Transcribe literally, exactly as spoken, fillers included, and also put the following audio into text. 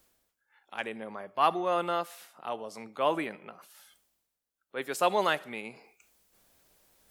I didn't know my Bible well enough. I wasn't godly enough. But if you're someone like me,